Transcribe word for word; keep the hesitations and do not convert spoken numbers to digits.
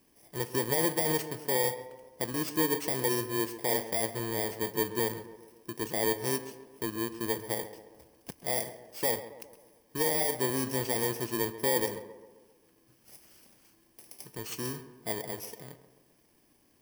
And if you've never done this before, at least do it with somebody who is qualified who knows what they're doing, because I would hate for you to get hurt. Alright, so, here are the regions I'm interested in coding. You can see, I've, I've,